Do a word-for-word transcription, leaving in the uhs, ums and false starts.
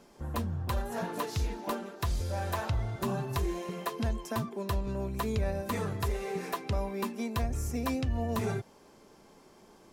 Natakununulia mawigi na simu.